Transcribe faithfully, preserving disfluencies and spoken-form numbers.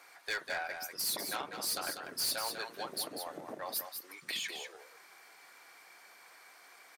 Their bags, the tsunami sirens, sounded once more across the bleak shore.